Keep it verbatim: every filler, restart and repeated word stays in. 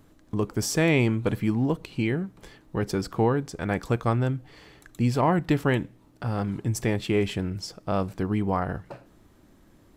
look the same, but if you look here where it says chords and I click on them, these are different um, instantiations of the rewire.